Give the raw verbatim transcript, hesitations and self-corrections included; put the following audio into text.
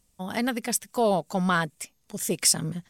ένα δικαστικό κομμάτι που θίξαμε.